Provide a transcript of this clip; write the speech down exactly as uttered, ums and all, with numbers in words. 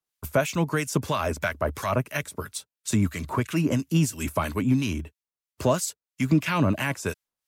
Professional-grade supplies backed by product experts, so you can quickly and easily find what you need. Plus, you can count on access.